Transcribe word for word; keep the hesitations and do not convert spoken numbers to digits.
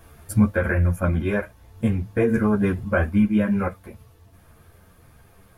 mismo terreno familiar en Pedro de Valdivia Norte.